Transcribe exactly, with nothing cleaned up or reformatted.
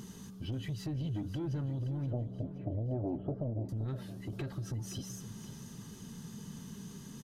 Je suis saisi de deux amendements identiques sur numéro soixante-dix-neuf et quatre cent six.